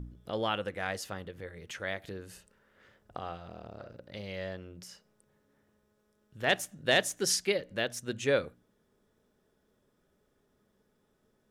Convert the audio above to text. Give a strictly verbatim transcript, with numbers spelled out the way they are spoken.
a lot of the guys find it very attractive. Uh, and that's that's the skit. That's the joke.